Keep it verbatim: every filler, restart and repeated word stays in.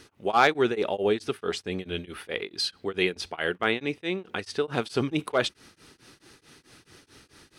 Why were they always the first thing in a new phase? Were they inspired by anything? I still have so many questions.